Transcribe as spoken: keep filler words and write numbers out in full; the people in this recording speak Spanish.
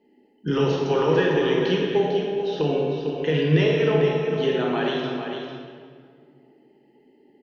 Los colores del equipo son el negro y el amarillo.